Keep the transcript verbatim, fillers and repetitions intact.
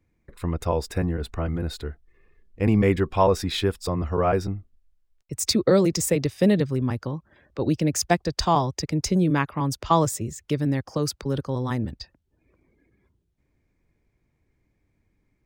from Attal's tenure as prime minister. Any major policy shifts on the horizon? It's too early to say definitively, Michael, but we can expect Attal to continue Macron's policies given their close political alignment.